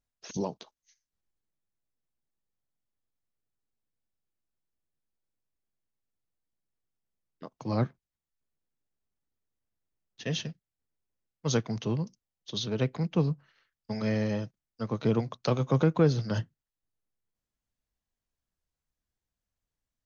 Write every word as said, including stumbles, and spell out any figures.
Flauta. Não, claro. Sim, sim. Mas é como tudo. Estás a ver, é como tudo. Não é, não é qualquer um que toca qualquer coisa, não é?